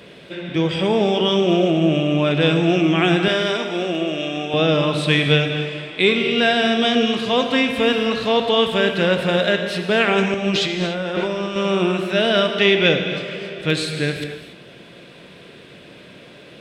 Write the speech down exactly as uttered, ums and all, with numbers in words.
دحورا ولهم عذاب واصب إلا من خطف الخطفة فأتبعه شهاب ثاقب فاستفتح